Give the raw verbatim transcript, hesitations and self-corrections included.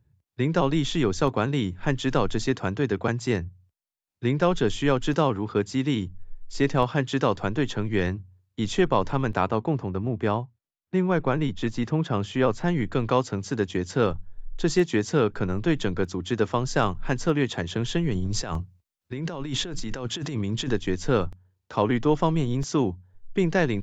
领导力是有效管理和指导这些团队的关键。领导者需要知道如何激励、协调和指导团队成员，以确保他们达到共同的目标。另外，管理职级通常需要参与更高层次的决策，这些决策可能对整个组织的方向和策略产生深远影响。领导力涉及到制定明智的决策，考虑多方面因素，并带领